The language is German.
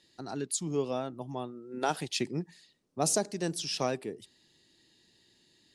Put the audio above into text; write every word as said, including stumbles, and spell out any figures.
an alle Zuhörer nochmal eine Nachricht schicken. Was sagt ihr denn zu Schalke? Ich